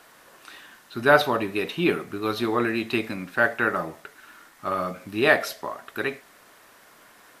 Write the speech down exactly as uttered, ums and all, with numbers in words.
So that's what you get here, because you've already taken, factored out uh, the x part, correct?